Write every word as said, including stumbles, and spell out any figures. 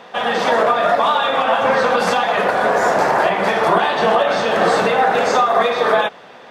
This year by five one hundredths of a second. And congratulations to the Arkansas Razorbacks.